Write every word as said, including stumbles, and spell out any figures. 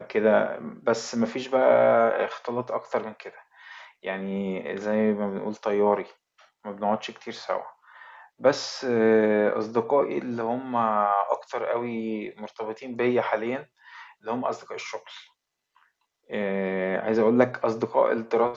كده، بس مفيش بقى اختلاط اكتر من كده. يعني زي ما بنقول طياري، ما بنقعدش كتير سوا. بس آه، اصدقائي اللي هم اكتر قوي مرتبطين بيا حاليا اللي هم اصدقاء الشغل. آه، عايز اقول لك اصدقاء الدراسة